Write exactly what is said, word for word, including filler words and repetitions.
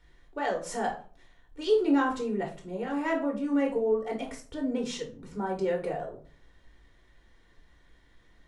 Well, sir, the evening after you left me, I had what you may call an explanation with my dear girl.